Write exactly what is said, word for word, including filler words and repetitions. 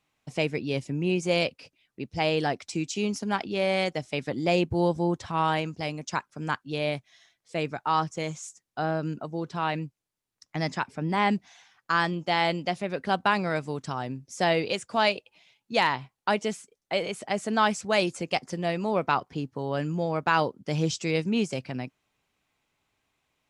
a favorite year for music. We play like two tunes from that year, their favorite label of all time, playing a track from that year, favorite artist um, of all time, and a track from them, and then their favorite club banger of all time. So it's quite, yeah, I just, it's it's a nice way to get to know more about people and more about the history of music. And I